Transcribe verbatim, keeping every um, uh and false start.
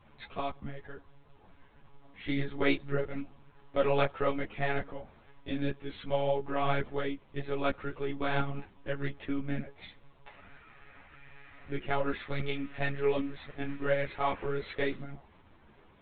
clockmaker. She is weight-driven, but electromechanical, in that the small drive weight is electrically wound every two minutes. The counter-swinging pendulums and grasshopper escapement